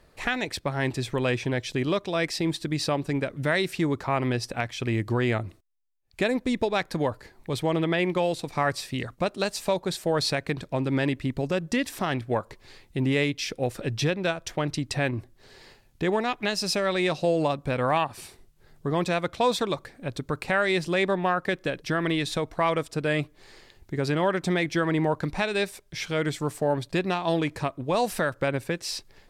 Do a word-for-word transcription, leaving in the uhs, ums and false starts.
mechanics behind this relation actually look like seems to be something that very few economists actually agree on. Getting people back to work was one of the main goals of HeartSphere, but let's focus for a second on the many people that did find work in the age of Agenda twenty ten. They were not necessarily a whole lot better off. We're going to have a closer look at the precarious labor market that Germany is so proud of today, because in order to make Germany more competitive, Schröder's reforms did not only cut welfare benefits,